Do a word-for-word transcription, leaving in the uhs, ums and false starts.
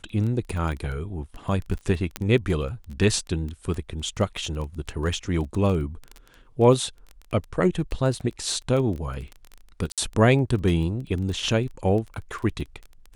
in the cargo of hypothetic nebula destined for the construction of the terrestrial globe was a protoplasmic stowaway that sprang to being in the shape of a critic.